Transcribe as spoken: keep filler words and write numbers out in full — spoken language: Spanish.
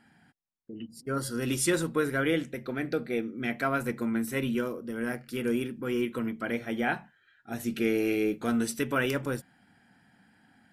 Delicioso, delicioso. Pues Gabriel, te comento que me acabas de convencer y yo de verdad quiero ir, voy a ir con mi pareja ya. Así que cuando esté por allá, pues